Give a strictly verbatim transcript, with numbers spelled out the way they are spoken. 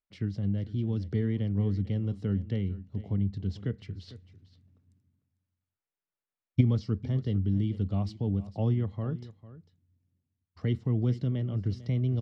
and that he was buried and rose again the third day, according to the Scriptures. You must repent and believe the gospel with all your heart. Pray for wisdom and understanding